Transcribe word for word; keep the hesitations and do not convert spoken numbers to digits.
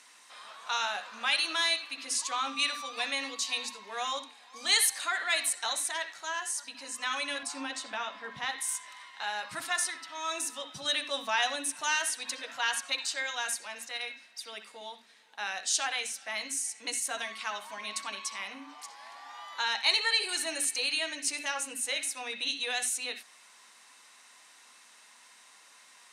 Uh, Mighty Mike, because strong, beautiful women will change the world. Liz Cartwright's LSAT class, because now we know too much about her pets. Uh, Professor Tong's political violence class. We took a class picture last Wednesday. It's really cool. Uh, Sade Spence, Miss Southern California twenty ten. Uh, anybody who was in the stadium in two thousand six when we beat U S C at